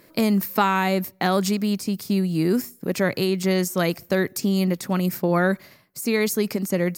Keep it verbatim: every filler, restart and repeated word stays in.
in five L G B T Q youth, which are ages like thirteen to twenty-four, seriously considered